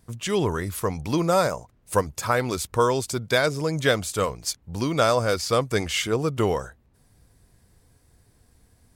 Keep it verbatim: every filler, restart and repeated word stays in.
of jewelry from Blue Nile. From timeless pearls to dazzling gemstones, Blue Nile has something she'll adore.